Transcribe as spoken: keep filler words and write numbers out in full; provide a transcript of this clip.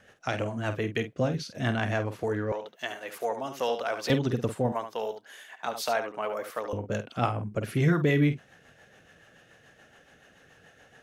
I don't have a big place, and I have a four-year-old and a four-month-old. I was able to get the four-month-old outside with my wife for a little bit. Um, but if you hear a baby,